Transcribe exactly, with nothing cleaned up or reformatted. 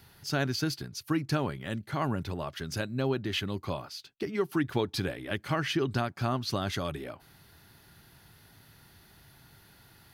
Side assistance, free towing, and car rental options at no additional cost. Get your free quote today at carshield dot com slash audio.